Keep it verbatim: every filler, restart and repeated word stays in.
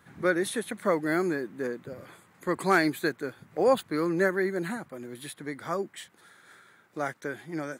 But it's just a program that, that uh, proclaims that the oil spill never even happened. It was just a big hoax. Like the, you know, that